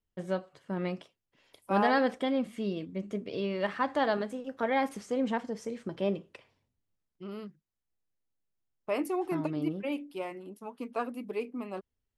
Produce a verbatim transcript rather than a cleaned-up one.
بالظبط فهماكي. ف ما ده اللي انا بتكلم فيه، بتبقي حتى لما تيجي قرري عايزة تفصلي مش عارفة تفصلي في مكانك. مم. فانت ممكن تاخدي فاهماني. بريك، يعني انت ممكن تاخدي بريك من